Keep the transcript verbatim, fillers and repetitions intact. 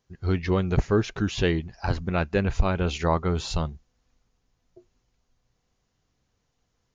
who joined the First Crusade, has been identified as Drogo's son.